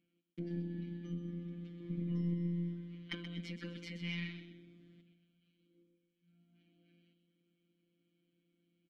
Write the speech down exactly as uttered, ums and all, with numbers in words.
want to go to there.